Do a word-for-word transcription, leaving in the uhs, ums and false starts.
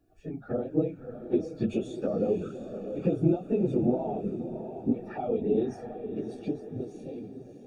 Currently is to just start over, because nothing's wrong with how it is. It's just the same.